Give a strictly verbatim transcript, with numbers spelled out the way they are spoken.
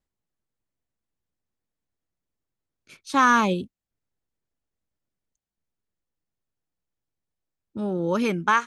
ใช่โหเห็นปะ